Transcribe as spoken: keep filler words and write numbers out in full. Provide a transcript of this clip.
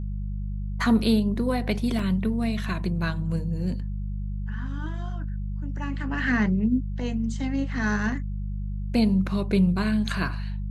ทำเองด้วยไปที่ร้านด้วยค่ะเป็นบางมื้ออ๋อคุณปรางทำอาหารเป็นใช่ไหมคะเป็นพอเป็นบ้างค่ะ